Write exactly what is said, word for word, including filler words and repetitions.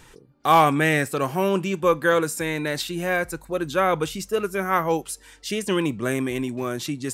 Oh man, so the Home Depot girl is saying that she had to quit a job, but she still is in high hopes. She isn't really blaming anyone. She just